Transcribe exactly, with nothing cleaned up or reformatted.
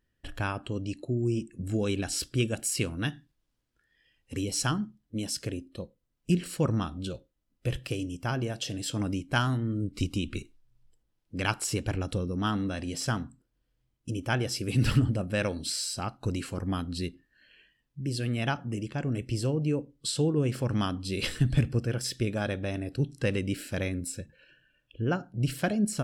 mercato di cui vuoi la spiegazione? Riesan mi ha scritto il formaggio, perché in Italia ce ne sono di tanti tipi. Grazie per la tua domanda, Riesan. In Italia si vendono davvero un sacco di formaggi. Bisognerà dedicare un episodio solo ai formaggi per poter spiegare bene tutte le differenze. La differenza